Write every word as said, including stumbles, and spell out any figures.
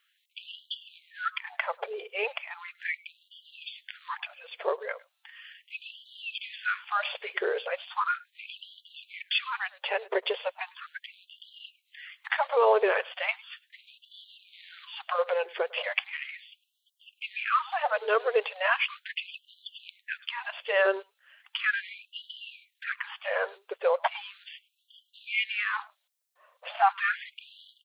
Ease Company, Incorporated, and we thank Ease for this program. Ease, uh, for our speakers, I just want to thank two hundred ten participants from the you come from all over the United States, suburban and frontier communities. And we also have a number of international participants in Afghanistan, Canada, Pakistan, the Philippines, India, South Africa,